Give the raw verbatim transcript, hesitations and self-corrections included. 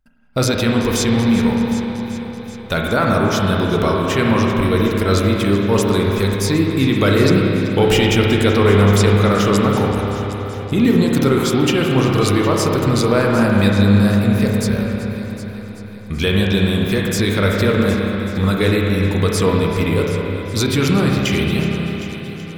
а затем и по всему миру. Тогда нарушенное благополучие может приводить к развитию острой инфекции или болезни, общие черты которой нам всем хорошо знакомы. Или в некоторых случаях может развиваться так называемая медленная инфекция. Для медленной инфекции характерны многолетний инкубационный период, затяжное течение,